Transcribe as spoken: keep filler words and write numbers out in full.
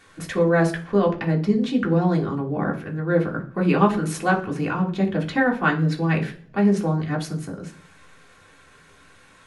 to arrest Quilp at a dingy dwelling on a wharf in the river, where he often slept with the object of terrifying his wife by his long absences.